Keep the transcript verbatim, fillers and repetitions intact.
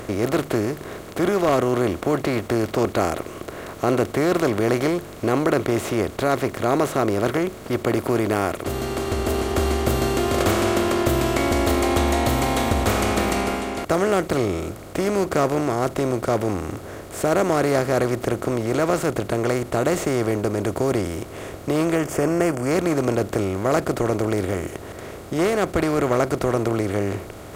எதிர்த்து திருவாரூரில் போட்டியிட்டு தோற்றார். அந்த தேர்தல் வேளையில் நம்மிடம் பேசிய டிராஃபிக் ராமசாமி அவர்கள் இப்படி கூறினார். தமிழ்நாட்டில் திமுகவும் அதிமுகவும் சரமாரியாக அறிவித்திருக்கும் இலவச திட்டங்களை தடை செய்ய வேண்டும் என்று கோரி நீங்கள் சென்னை உயர்நீதிமன்றத்தில் வழக்கு தொடர்ந்துள்ளீர்கள். ஏன் அப்படி ஒரு வழக்கு தொடர்ந்துள்ளீர்கள்?